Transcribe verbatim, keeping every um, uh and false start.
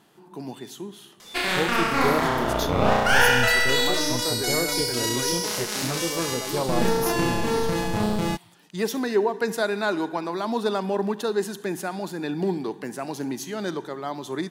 como Jesús. Y eso me llevó a pensar en algo. Cuando hablamos del amor, muchas veces pensamos en el mundo, pensamos en misiones, lo que hablábamos ahorita.